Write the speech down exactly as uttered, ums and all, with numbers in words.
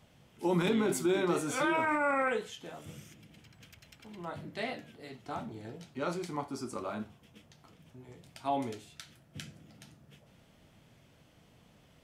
Um Himmels Willen, was ist hier? Ich sterbe. Oh nein, der, äh, Daniel? Ja, siehst du, mach das jetzt allein. Nee, hau mich.